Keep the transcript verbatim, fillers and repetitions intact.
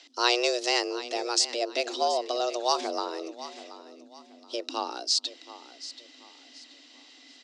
I knew then there must be a big hole below the waterline. He paused.